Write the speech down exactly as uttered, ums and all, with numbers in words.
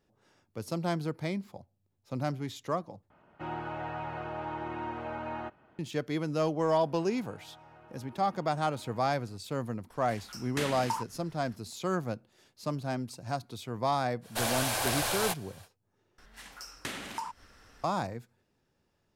But sometimes they're painful. Sometimes we struggle. Even though we're all believers. As we talk about how to survive as a servant of Christ, we realize that sometimes the servant sometimes has to survive the ones that he serves with. Five.